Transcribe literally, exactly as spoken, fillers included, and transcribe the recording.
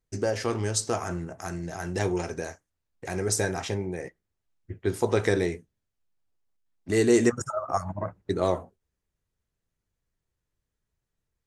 بقى شرم يا اسطى عن عن عن دهب والغردقه؟ يعني مثلا عشان بتفضل كده ليه؟ ليه ليه ليه مثلا اعمارك كده اه.